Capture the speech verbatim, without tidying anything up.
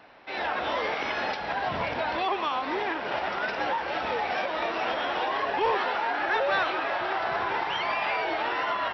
¡Toma, mierda!